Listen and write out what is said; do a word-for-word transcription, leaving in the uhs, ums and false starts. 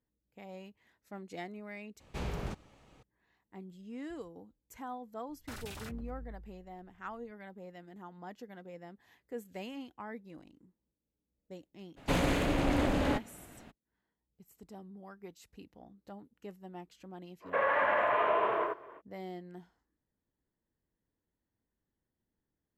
okay, from January to and you tell those people when you're going to pay them, how you're going to pay them, and how much you're going to pay them, because they ain't arguing. They ain't. Yes, it's the dumb mortgage people. Don't give them extra money if you don't pay them. Then